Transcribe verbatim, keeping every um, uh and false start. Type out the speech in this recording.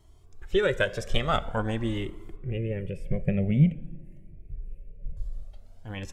I feel like that just came up, or maybe maybe I'm just smoking the weed. I mean, it's